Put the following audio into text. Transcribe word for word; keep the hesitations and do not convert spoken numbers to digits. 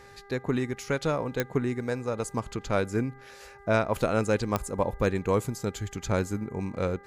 der Kollege Tretter und der Kollege Mensah, das macht total Sinn. Äh, auf der anderen Seite macht es aber auch bei den Dolphins natürlich total Sinn, um äh,